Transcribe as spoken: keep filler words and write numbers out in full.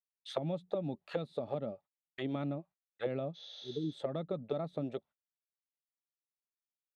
ସମସ୍ତ ମୁଖ୍ୟ ସହର ବିମାନ, ରେଳ ଏବଂ ସଡ଼କ ଦ୍ୱାରା ସଂଯୁକ୍ତ।